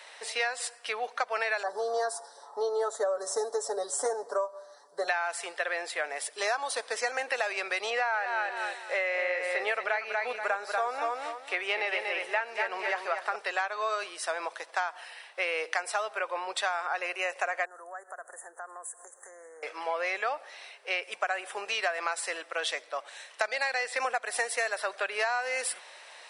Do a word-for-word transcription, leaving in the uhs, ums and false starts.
Que busca poner a las niñas, niños y adolescentes en el centro de las intervenciones. Le damos especialmente la bienvenida al eh, señor Bragi Gudbranson, que viene desde Islandia en un viaje bastante largo y sabemos que está eh, cansado, pero con mucha alegría de estar acá en Uruguay para presentarnos este modelo eh, y para difundir además el proyecto. También agradecemos la presencia de las autoridades